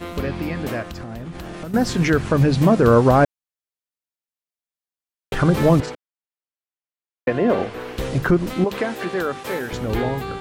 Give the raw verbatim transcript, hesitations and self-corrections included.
But at the end of that time, a messenger from his mother arrived. Come at once and ill, and could look after their affairs no longer.